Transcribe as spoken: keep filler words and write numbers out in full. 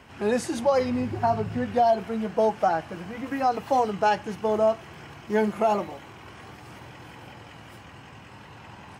And this is why you need to have a good guy to bring your boat back. Because if you can be on the phone and back this boat up, you're incredible.